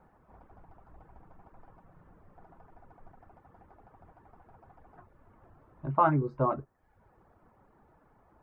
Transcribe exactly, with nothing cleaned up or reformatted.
And finally we'll start